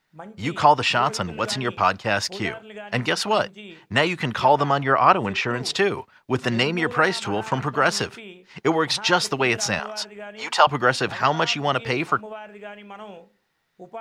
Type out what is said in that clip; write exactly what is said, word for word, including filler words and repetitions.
You call the shots on what's in your podcast queue. And guess what? Now you can call them on your auto insurance too with the Name Your Price tool from Progressive. It works just the way it sounds. You tell Progressive how much you want to pay for